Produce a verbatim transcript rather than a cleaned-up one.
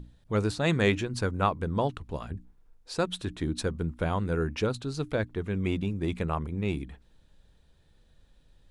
Where the same agents have not been multiplied, substitutes have been found that are just as effective in meeting the economic need.